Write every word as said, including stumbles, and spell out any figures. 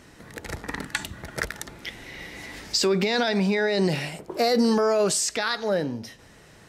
So again, I'm here in Edinburgh, Scotland.